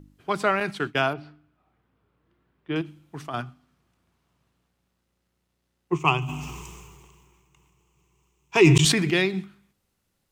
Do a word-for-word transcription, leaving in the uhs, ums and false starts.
What's our answer, guys? Good? We're fine. We're fine. Hey, did you see the game?